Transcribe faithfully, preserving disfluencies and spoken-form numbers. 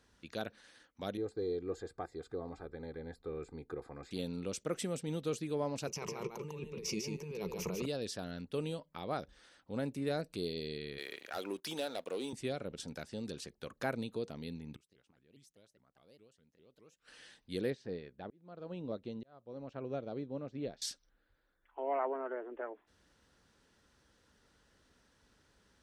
dedicar varios de los espacios que vamos a tener en estos micrófonos. Y en los próximos minutos, digo, vamos a charlar con el presidente de la Cofradía de San Antonio Abad, una entidad que aglutina en la provincia representación del sector cárnico, también de industrias mayoristas, de mataderos, entre otros. Y él es eh, David Mardomingo, a quien ya podemos saludar. David, buenos días. Hola, buenos días, Santiago.